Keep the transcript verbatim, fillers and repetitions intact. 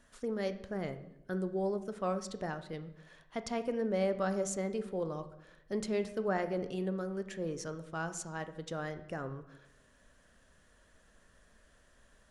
made plan, and the wall of the forest about him, had taken the mare by her sandy forelock and turned the waggon in among the trees on the far side of a giant gum,